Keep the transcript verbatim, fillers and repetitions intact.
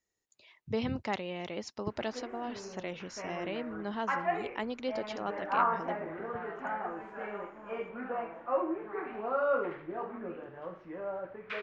Během kariéry spolupracovala s režiséry mnoha zemí a někdy točila také v Hollywoodu.